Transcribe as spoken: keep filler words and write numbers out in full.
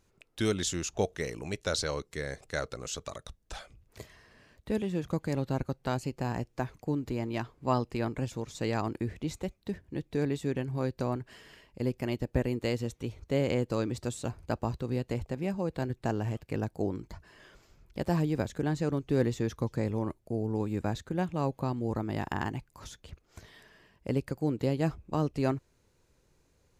Työllisyyskokeilu, mitä se oikein käytännössä tarkoittaa? Työllisyyskokeilu tarkoittaa sitä, että kuntien ja valtion resursseja on yhdistetty nyt työllisyyden hoitoon, eli niitä perinteisesti T E-toimistossa tapahtuvia tehtäviä hoitaa nyt tällä hetkellä kunta. Ja tähän Jyväskylän seudun työllisyyskokeiluun kuuluu Jyväskylä, Laukaa, Muurame ja Äänekoski. Eli kuntien ja valtion